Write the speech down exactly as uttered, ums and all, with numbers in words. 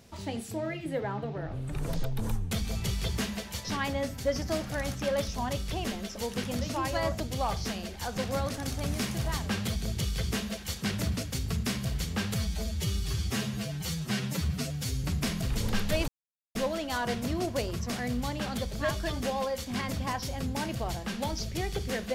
Sharing stories around the world. China's digital currency electronic payments will begin to utilize the blockchain as the world continues to battle. Facebook is rolling out a new way to earn money on the Bitcoin Wallet's hand cash and money button, launched peer-to-peer